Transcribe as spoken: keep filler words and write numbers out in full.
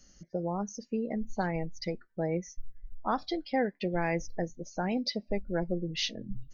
philosophy and science take place, often characterized as the scientific revolution.